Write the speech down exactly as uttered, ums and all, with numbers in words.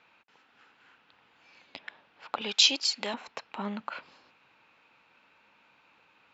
включить дафт панк